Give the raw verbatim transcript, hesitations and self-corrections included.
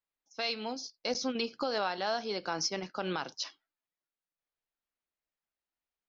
Famous es un disco de baladas y de canciones con marcha.